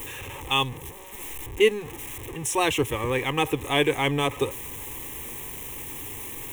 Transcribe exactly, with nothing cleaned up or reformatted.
Um, in in slasher film, like I'm not the I, I'm not the